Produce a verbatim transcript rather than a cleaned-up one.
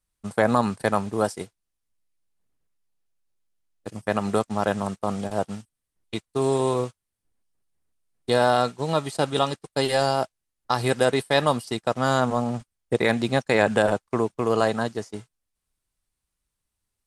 Venom, Venom dua sih. Venom dua kemarin nonton dan itu ya gue nggak bisa bilang itu kayak akhir dari Venom sih, karena emang dari endingnya kayak ada clue-clue lain aja sih.